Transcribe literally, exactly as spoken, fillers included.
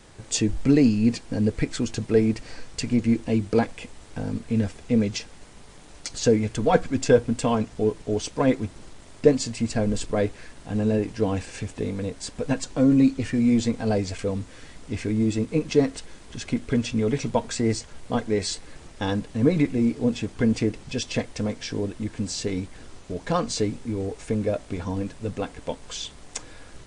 to bleed and the pixels to bleed to give you a black um, enough image. So you have to wipe it with turpentine or, or spray it with density toner spray and then let it dry for fifteen minutes. But that's only if you're using a laser film. If you're using inkjet, just keep printing your little boxes like this, and immediately once you've printed, just check to make sure that you can see or can't see your finger behind the black box.